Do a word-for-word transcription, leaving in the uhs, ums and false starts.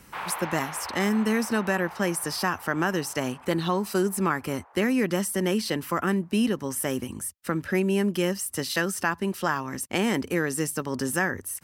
It's the best, and there's no better place to shop for Mother's Day than Whole Foods Market. They're your destination for unbeatable savings, from premium gifts to show-stopping flowers and irresistible desserts.